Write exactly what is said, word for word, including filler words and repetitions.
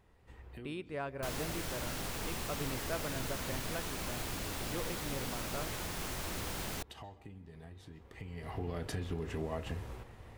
T ਤਿਆਗਰਾਜਨ ਦੀ ਤਰ੍ਹਾਂ ਇੱਕ ਅਭਿਨੇਤਾ ਬਣਨ ਦਾ ਫੈਸਲਾ ਕੀਤਾ, ਜੋ ਇੱਕ ਨਿਰਮਾਤਾ talking than actually paying a whole lot of attention to what you're watching.